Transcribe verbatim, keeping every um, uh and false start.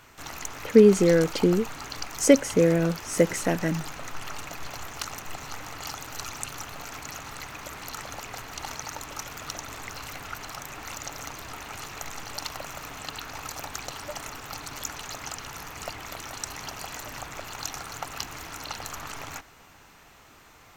three zero two, six zero six seven.